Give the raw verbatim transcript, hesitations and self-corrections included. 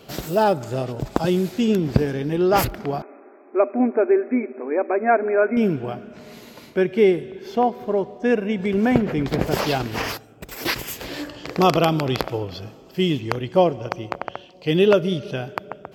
Lazzaro a intingere nell'acqua la punta del dito e a bagnarmi la lingua, perché soffro terribilmente in questa fiamma. Ma Abramo rispose: figlio, ricordati che nella vita